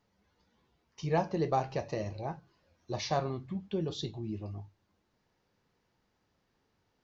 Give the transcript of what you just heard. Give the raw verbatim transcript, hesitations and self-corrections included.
Tirate le barche a terra, lasciarono tutto e lo seguirono.